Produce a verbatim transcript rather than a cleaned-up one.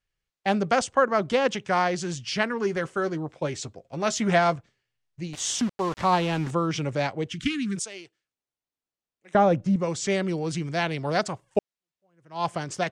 And the best part about gadget guys is generally they're fairly replaceable, unless you have the super high-end version of that, which you can't even say a guy like Deebo Samuel is even that anymore. That's a full point of an offense that